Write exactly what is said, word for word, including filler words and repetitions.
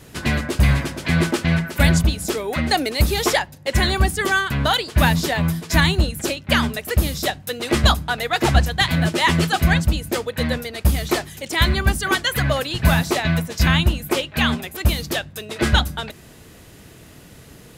French bistro, Dominican chef, Italian restaurant, Boricua chef, Chinese takeout, Mexican chef, a new boat, America bachata in the back. It's a French bistro with the Dominican chef, Italian restaurant, that's a Boricua chef. It's a Chinese takeout, Mexican chef, a new boat.